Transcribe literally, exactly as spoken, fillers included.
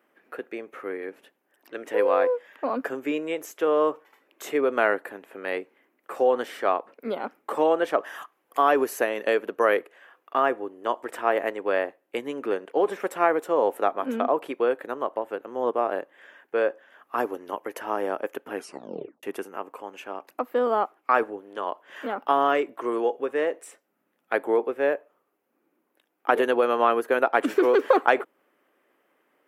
could be improved. Let me tell you why. Go on. Convenience store, too American for me. Corner shop. Yeah. Corner shop. I was saying over the break, I will not retire anywhere in England, or just retire at all for that matter. Mm. I'll keep working. I'm not bothered. I'm all about it. But I will not retire if the place doesn't have a corner shop. I feel that. I will not. Yeah. I grew up with it. I grew up with it. I don't know where my mind was going. I just grew up. I